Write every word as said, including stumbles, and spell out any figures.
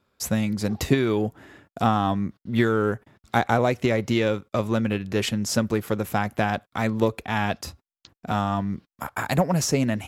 things, and two, um, you're I, I like the idea of, of limited edition simply for the fact that I look at um, I don't want to say an